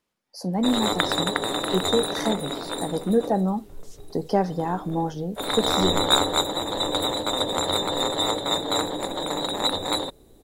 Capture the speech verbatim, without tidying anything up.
Son alimentation était très riche, avec notamment de caviar mangé quotidiennement.